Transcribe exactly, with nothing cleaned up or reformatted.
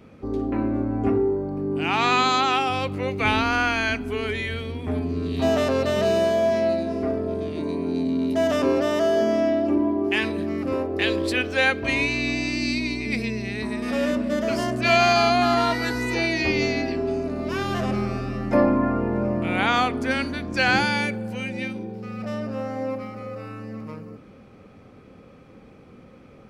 I'll provide for you. And, and should there be a stormy sea, I'll turn the tide for you.